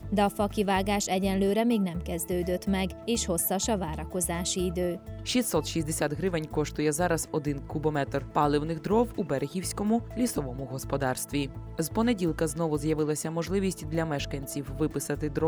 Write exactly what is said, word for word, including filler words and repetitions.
De a fakivágás egyenlőre még nem kezdődött meg, és hosszas a várakozási idő. шістсот шістдесят гривень коштує зараз один кубометр паливних дров у Берегівському лісовому господарстві. З понеділка знову з'явилася можливість для мешканців виписати дрова